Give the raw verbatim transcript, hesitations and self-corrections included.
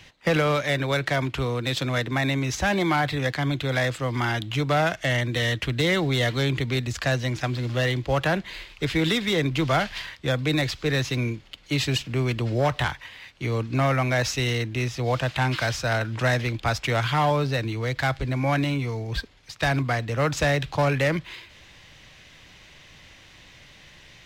Hello and welcome to Nationwide. My name is Sani Martin. We are coming to you live from uh, Juba, and uh, today we are going to be discussing something very important. If you live here in Juba, you have been experiencing issues to do with the water. You no longer see these water tankers uh, driving past your house, and you wake up in the morning, you stand by the roadside, call them.